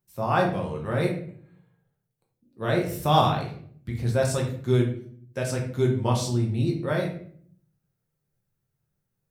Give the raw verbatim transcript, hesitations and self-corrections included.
thigh bone, right? Right? Thigh, because that's like good, that's like good muscly meat, right?